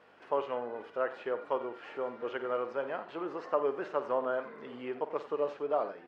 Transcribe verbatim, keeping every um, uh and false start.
tworzą w trakcie obchodów świąt Bożego Narodzenia, żeby zostały wysadzone i po prostu rosły dalej.